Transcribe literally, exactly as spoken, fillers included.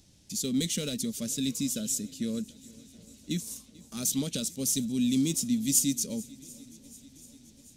So make sure that your facilities are secured. If, as much as possible, limit the visits of